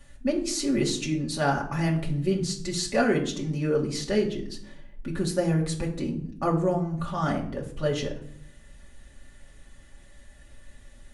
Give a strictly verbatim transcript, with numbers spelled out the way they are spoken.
Many serious students are, I am convinced, discouraged in the early stages because they are expecting a wrong kind of pleasure.